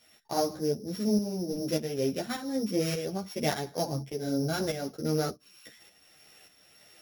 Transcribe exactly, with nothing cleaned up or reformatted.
아 그게 무슨 문제를 얘기하는지 확실히 알 것 같기는 하네요. 그러면